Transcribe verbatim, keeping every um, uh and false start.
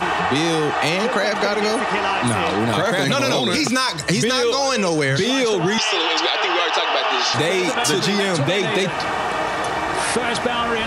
Bill and Kraft got to go? No, we're not. Kraft no, no, no. He's not. He's Bill, not going nowhere. Bill recently, I think we already talked about this. They, the G M, they, they. First boundary.